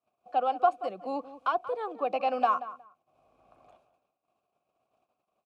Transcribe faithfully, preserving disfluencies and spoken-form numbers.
කරුවන් පස් දෙනෙකු අත්අඩංගුවට ගැනුණා.